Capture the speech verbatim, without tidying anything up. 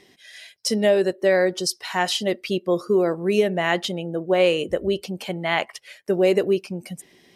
to know that there are just passionate people who are reimagining the way that we can connect, the way that we can con-